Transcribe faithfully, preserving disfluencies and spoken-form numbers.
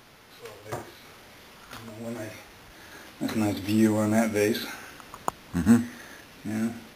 When I, that's a nice view on that vase. Mm-hmm. Yeah.